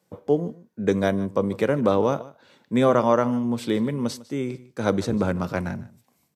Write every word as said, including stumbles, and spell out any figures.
tepung dengan pemikiran bahwa ini orang-orang muslimin mesti kehabisan bahan makanan.